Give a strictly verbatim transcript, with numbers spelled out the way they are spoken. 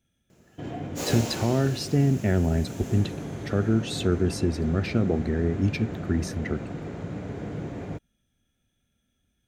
Tatarstan Airlines opened charter services in Russia, Bulgaria, Egypt, Greece and Turkey.